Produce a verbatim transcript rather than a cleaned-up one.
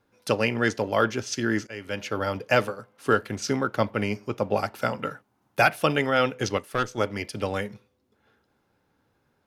Delane raised the largest Series A venture round ever for a consumer company with a black founder. That funding round is what first led me to Delane.